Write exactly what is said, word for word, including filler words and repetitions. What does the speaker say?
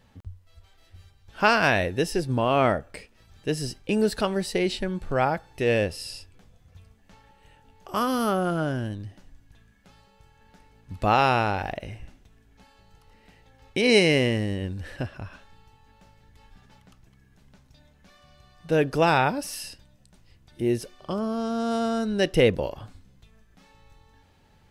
Hi, this is Mark. This is English Conversation Practice. On, by, in. The glass is on the table.